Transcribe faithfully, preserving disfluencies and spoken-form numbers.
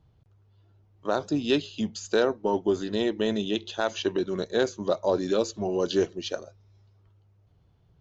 وقتی یک هیپستر با گزینه‌ای بین یک کفش بدون اسم و آدیداس مواجه می‌شود